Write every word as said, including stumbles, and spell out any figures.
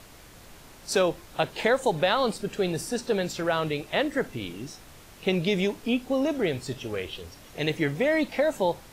So a careful balance between the system and surrounding entropies can give you equilibrium situations. And if you're very careful,